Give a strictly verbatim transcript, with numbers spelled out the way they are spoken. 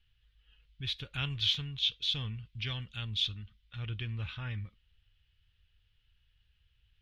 Mister Anderson's son, John Anson, had it in the Heim.